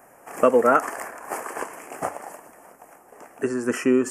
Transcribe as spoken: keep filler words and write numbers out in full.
bubble wrap. This is the shoes